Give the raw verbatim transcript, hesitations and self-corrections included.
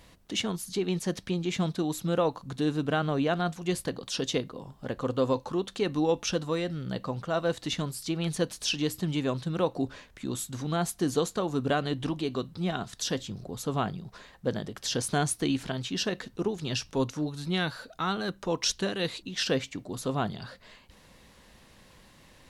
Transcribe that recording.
tysiąc dziewięćset pięćdziesiąty ósmy rok, gdy wybrano Jana dwudziestego trzeciego. Rekordowo krótkie było przedwojenne konklawę w tysiąc dziewięćset trzydziestym dziewiątym roku. Pius dwunasty został wybrany drugiego dnia w trzecim głosowaniu. Benedykt szesnasty i Franciszek również po dwóch dniach, ale po czterech i sześciu głosowaniach.